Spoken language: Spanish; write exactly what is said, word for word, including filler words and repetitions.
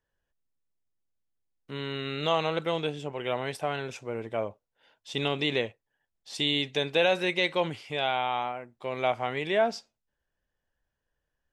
Mm, no, no le preguntes eso porque la mami estaba en el supermercado. Sino dile, si te enteras de que hay comida con las familias,